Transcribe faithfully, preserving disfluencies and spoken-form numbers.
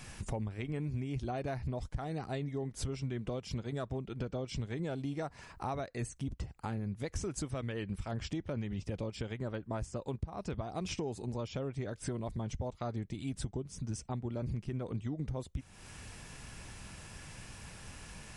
vom Ringen. Nee, leider noch keine Einigung zwischen dem Deutschen Ringerbund und der Deutschen Ringerliga, aber es gibt einen Wechsel zu vermelden. Frank Stäbler, nämlich der deutsche Ringerweltmeister und Pate bei Anstoß unserer Charity-Aktion auf meinsportradio punkt de zugunsten des ambulanten Kinder- und Jugendhospiz